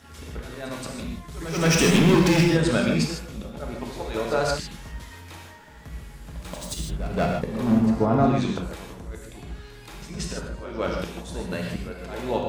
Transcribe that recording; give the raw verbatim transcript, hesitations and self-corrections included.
Som ešte minulý týždeň sme ministerstvu dopravy poslali otázky. Dá ekonomickú analýzu takého projektu. Minister pojdu až do poslednej chvíle trvalo.